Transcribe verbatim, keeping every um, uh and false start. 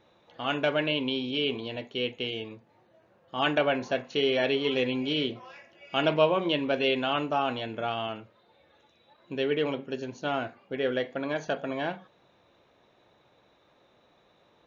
ஆண்டவனே நீ ஏன் எனக் கேட்டேன். ஆண்டவன் சற்றே அருகில் நெருங்கி அனுபவம் என்பதே நான் தான் என்றான். இந்த வீடியோ உங்களுக்கு பிடிச்சிருந்துச்சுன்னா வீடியோவை லைக் பண்ணுங்கள், ஷேர் பண்ணுங்கள்.